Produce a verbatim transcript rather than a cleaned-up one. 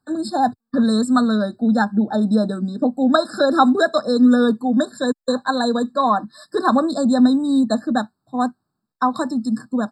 มึงแชร์ Pinterest มาเลยกูอยากดูไอเดียเดี๋ยวนี้เพราะกูไม่เคยทำเพื่อตัวเองเลยกูไม่เคยเซฟอะไรไว้ก่อนคือถามว่ามีไอเดียไหมมีแต่คือแบบพอเอาเข้าจริงๆคือกูแบบ